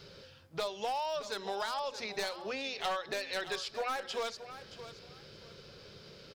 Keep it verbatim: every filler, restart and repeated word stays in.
The laws and morality that we are that are described to us